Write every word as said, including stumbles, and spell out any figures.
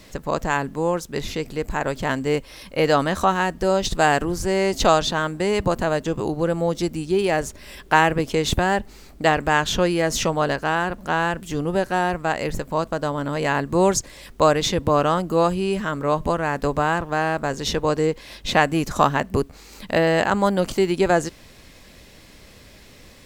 ارتفاعات البرز به شکل پراکنده ادامه خواهد داشت و روز چهارشنبه با توجه به عبور موج دیگه‌ای از غرب کشور در بخش‌هایی از شمال غرب، غرب، جنوب غرب و ارتفاعات و دامنه‌های البرز بارش باران گاهی همراه با رعد و برق و وزش باد شدید خواهد بود. اما نکته دیگه وزش